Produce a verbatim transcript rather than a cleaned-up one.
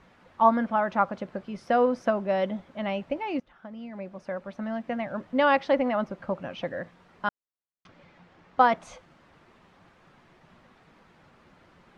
almond flour chocolate chip cookies. So, so good. And I think I used honey or maple syrup or something like that in there. No, actually, I think that one's with coconut sugar. Um, but